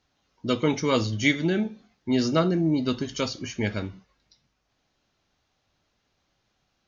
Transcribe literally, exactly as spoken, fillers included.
"Dokończyła z dziwnym, nieznanym mi dotychczas uśmiechem."